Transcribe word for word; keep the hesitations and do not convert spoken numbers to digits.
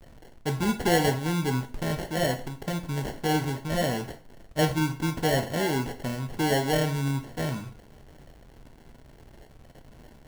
A detail of Wyndham's past life accompanied Fraser's marriage, as these details always tend to a well-meaning friend.